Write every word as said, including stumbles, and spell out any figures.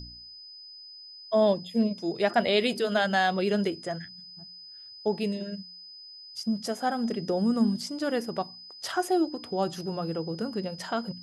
어, 중부. 약간 애리조나나 뭐 이런 데 있잖아. 거기는 진짜 사람들이 너무너무 친절해서 막 차 세우고 도와주고 막 이러거든. 그냥 차 그냥